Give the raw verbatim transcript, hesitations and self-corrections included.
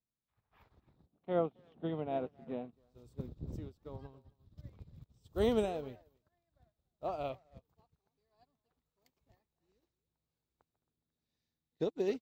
Carol's screaming at us again. So let's go see what's going on. Screaming at me. Uh-oh. Could be.